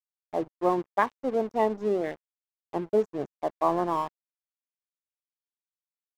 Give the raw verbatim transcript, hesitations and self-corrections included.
had grown faster than Tangier, and business had fallen off.